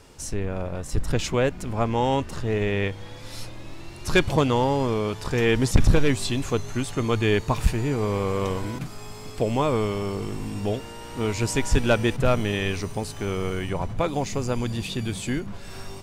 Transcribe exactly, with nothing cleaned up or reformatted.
C'est euh, c'est très chouette, vraiment, très, très prenant, euh, très, mais c'est très réussi une fois de plus. Le mode est parfait. Euh, pour moi, euh, bon, euh, je sais que c'est de la bêta, mais je pense qu'il n'y aura pas grand chose à modifier dessus.